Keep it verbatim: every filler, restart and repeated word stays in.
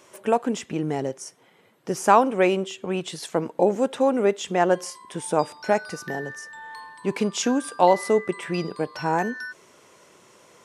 Glockenspiel mallets. The sound range reaches from overtone-rich mallets to soft practice mallets. You can choose also between rattan,